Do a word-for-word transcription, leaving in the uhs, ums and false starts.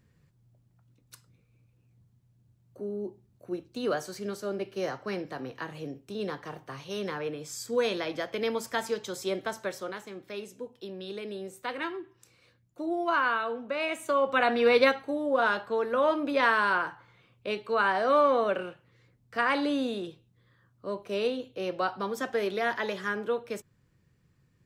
Curitiba, eso sí no sé dónde queda, cuéntame. Argentina, Cartagena, Venezuela, y ya tenemos casi ochocientas personas en Facebook y mil en Instagram. Cuba, un beso para mi bella Cuba. Colombia, Ecuador, Cali. Ok, eh, va, vamos a pedirle a Alejandro que